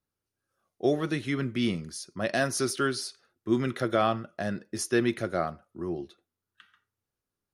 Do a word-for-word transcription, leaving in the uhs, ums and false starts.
Over the human beings, my ancestors Bumin Kagan and Istemi Kagan ruled.